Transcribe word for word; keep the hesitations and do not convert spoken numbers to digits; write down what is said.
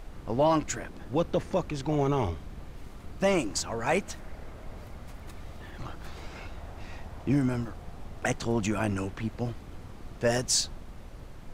A long trip. What the fuck is going on? Things, all right? Look, you remember I told you I know people? Feds?